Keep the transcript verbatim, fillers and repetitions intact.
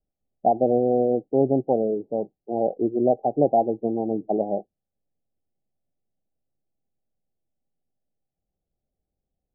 তাদের প্রয়োজন পড়ে এইসব, আহ, এগুলা থাকলে তাদের জন্য অনেক ভালো হয়।